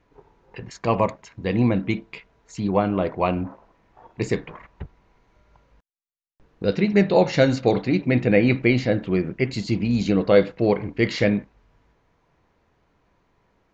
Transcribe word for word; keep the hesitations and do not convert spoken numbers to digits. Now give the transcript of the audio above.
discovered the Niemann-Pick C one like one receptor. The treatment options for treatment-naive patients with H C V genotype four infection